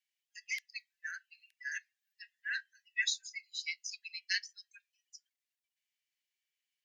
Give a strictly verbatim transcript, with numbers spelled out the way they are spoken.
Aquest tribunal militar condemnà a diversos dirigents i militants del partit.